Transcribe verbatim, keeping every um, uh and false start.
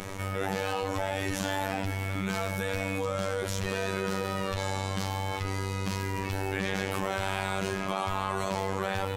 hell raising, nothing works better. In a crowded bar all wrapped